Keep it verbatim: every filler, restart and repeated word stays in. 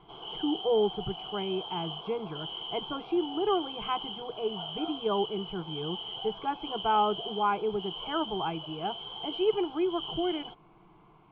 too old to portray as Ginger, and so she literally had to do a video interview discussing about why it was a terrible idea, and she even re-recorded